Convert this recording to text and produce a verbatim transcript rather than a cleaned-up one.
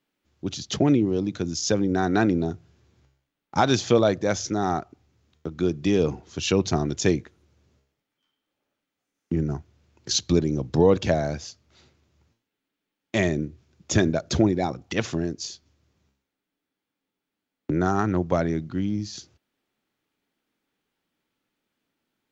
which is twenty really because it's seventy-nine ninety-nine. I just feel like that's not a good deal for Showtime to take. You know, splitting a broadcast and ten twenty dollar difference. Nah, nobody agrees.